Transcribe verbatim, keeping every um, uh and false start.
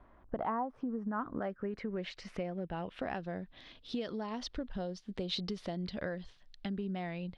But as he was not likely to wish to sail about forever, he at last proposed that they should descend to earth, and be married.